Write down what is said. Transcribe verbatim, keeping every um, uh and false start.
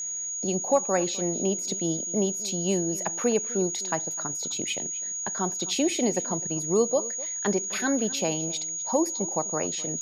The incorporation needs to be needs to use a pre-approved type of constitution. A constitution is a company's rule book, and it can be changed post-incorporation